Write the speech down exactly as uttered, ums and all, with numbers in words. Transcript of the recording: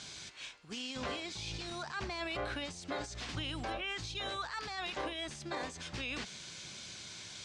We wish you a Merry Christmas. We wish you a Merry Christmas. We